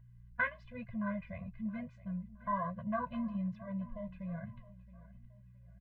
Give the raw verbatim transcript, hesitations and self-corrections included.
Earnest reconnoitering convinced them all that no Indians were in the poultry yard.